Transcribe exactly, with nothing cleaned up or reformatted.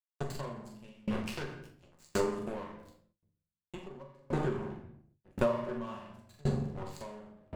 Tongues came in church, so forth. People looked through, felt their minds, or soul.